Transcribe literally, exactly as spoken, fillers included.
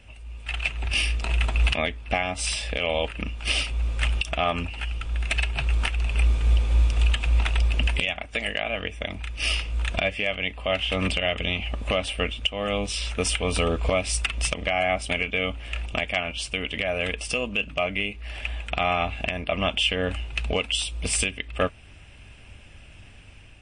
like pass, it'll open. Um, yeah, I think I got everything. Uh, if you have any questions or have any requests for tutorials, this was a request some guy asked me to do, and I kind of just threw it together. It's still a bit buggy, uh, and I'm not sure what specific purpose